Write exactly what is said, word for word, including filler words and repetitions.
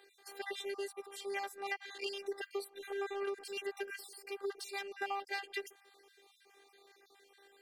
Strasznie jest przyjazna i do tego z ludzi, do tego wszystkiego, co ja mam